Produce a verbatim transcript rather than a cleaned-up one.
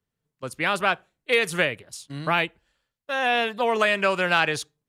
let's be honest about it, it's Vegas, mm-hmm. right? Uh, Orlando, they're not as